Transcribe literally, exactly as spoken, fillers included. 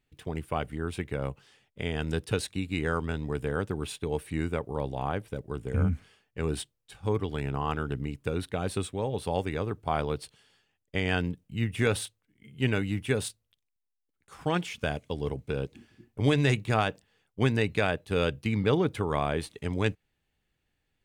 twenty-five years ago. And the Tuskegee Airmen were there. There were still a few that were alive that were there. Mm. It was totally an honor to meet those guys as well as all the other pilots. And you just, you know, you just crunch that a little bit. And when they got when they got uh, demilitarized and went